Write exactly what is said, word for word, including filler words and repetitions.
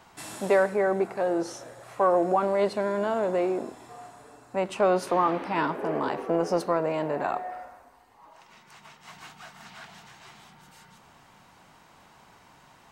They're here because for one reason or another, they, they chose the wrong path in life, and this is where they ended up.